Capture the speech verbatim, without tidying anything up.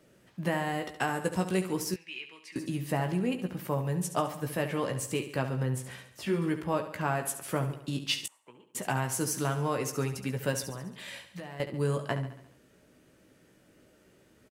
that uh, the public will soon be able to evaluate the performance of the federal and state governments through report cards from each state. Uh, so Selangor is going to be the first one that will un